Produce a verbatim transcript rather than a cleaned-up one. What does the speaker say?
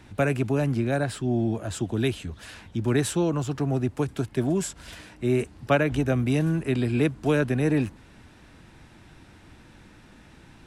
para que puedan llegar a su, a su colegio. Y por eso nosotros hemos dispuesto este bus eh, para que también el S L E P pueda tener el